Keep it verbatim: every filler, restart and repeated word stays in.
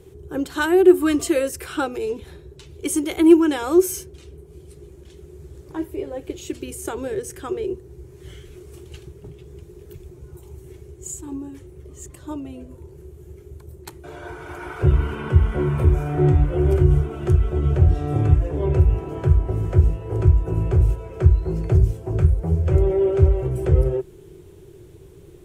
I'm tired of winter is coming. Isn't anyone else? I feel like it should be summer is coming. Summer is coming.